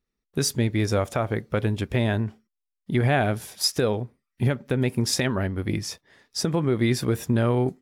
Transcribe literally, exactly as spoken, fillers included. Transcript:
this maybe is off topic, but in Japan, you have still, you have them making samurai movies, simple movies with no